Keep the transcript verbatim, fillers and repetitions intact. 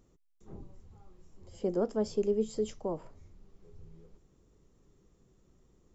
федот васильевич сычков